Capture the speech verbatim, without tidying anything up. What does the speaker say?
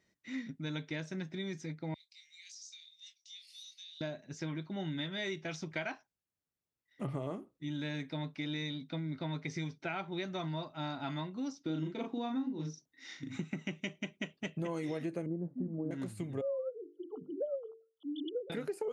de lo que hacen streaming, es como que la- se volvió como un meme editar su cara. Ajá. Y le, como que le, como, como que si estaba jugando a, Mo- a, Among Us, pero nunca lo jugó a Among Us. No, igual yo también estoy muy acostumbrado. Creo que es algo